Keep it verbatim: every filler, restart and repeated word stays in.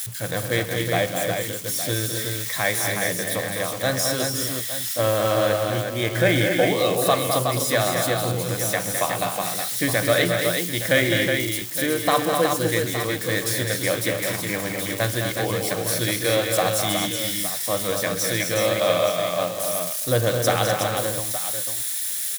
可能会比来来的吃开心来的重要，但是呃，你也可以偶尔放纵一下，这是我的想法啦。就想说，哎，你可以，就是大部分时间你都可以吃的比较健康，没有问题。但是你偶尔想吃一个炸鸡，或者想吃一个呃任何炸的东西。